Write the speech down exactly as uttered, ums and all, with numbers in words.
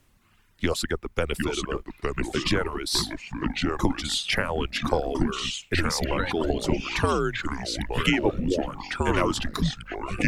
You also got the benefit of a, benefit a generous, a generous coach's challenge call where an easy goal was overturned. He gave up one, and that was to Cooper.